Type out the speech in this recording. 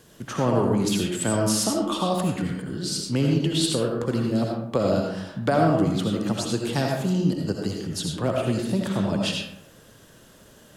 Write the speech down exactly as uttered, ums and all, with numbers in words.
Toronto research found some coffee drinkers may need to start putting up uh, boundaries when it comes to the caffeine that they consume. Perhaps rethink how much